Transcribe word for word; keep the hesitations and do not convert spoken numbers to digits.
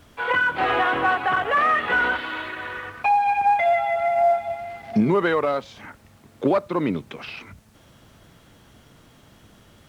Nueve horas, cuatro minutos.